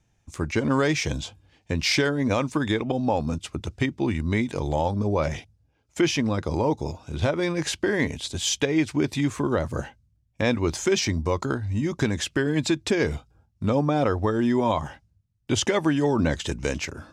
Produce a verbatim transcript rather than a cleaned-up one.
for generations and sharing unforgettable moments with the people you meet along the way. Fishing like a local is having an experience that stays with you forever. And with Fishing Booker, you can experience it too, no matter where you are. Discover your next adventure